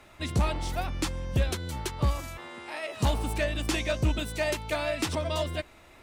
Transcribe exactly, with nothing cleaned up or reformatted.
nicht Punch, ha? Yeah, uh, ey, Haus des Geldes, Digga, du bist geldgeil. Ich komm aus der